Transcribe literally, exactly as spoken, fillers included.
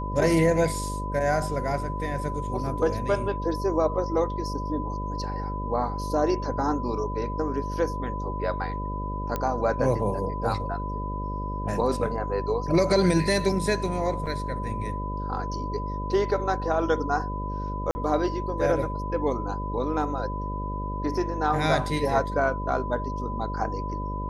वही है, बस कयास लगा सकते हैं, ऐसा कुछ उस होना तो है बचपन नहीं। में फिर से वापस लौट के सच में बहुत मजा आया। वाह, सारी थकान दूर हो गई, एकदम रिफ्रेशमेंट हो गया माइंड। थका हुआ था ओहो जिंदगी काम ओहो। धाम से। बहुत अच्छा, बढ़िया मेरे दोस्त। चलो कल मिलते हैं तुमसे, तुम्हें और फ्रेश कर देंगे। हाँ ठीक है, ठीक है, अपना ख्याल रखना। और भाभी जी को मेरा चलो। नमस्ते बोलना, बोलना मत। किसी दिन आऊंगा हाँ आपके ठीक है, हाथ ठीक। का दाल बाटी चूरमा खाने के लिए।